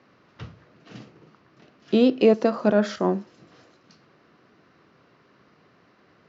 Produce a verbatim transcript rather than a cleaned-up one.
И это хорошо.